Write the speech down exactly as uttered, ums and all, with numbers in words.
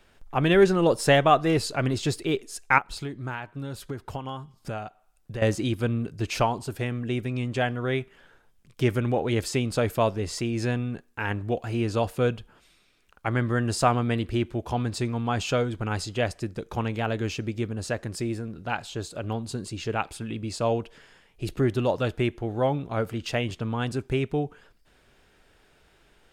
I mean, there isn't a lot to say about this. I mean, it's just, it's absolute madness with Conor that there's even the chance of him leaving in January, given what we have seen so far this season and what he has offered. I remember in the summer, many people commenting on my shows when I suggested that Conor Gallagher should be given a second season. That's just a nonsense. He should absolutely be sold. He's proved a lot of those people wrong. Hopefully changed the minds of people.